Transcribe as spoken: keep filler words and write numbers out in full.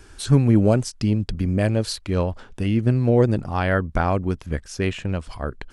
whom we once deemed to be men of skill, they even more than I are bowed with vexation of heart.